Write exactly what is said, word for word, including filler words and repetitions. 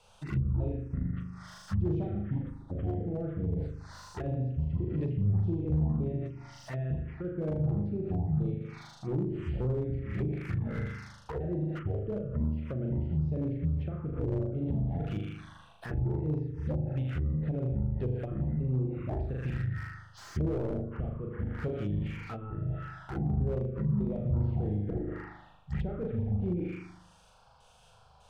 from a semi-chocolate bar in a cookie. And it is the kind of defining recipe for chocolate cookie. Um, really, really up the street. Chocolate cookie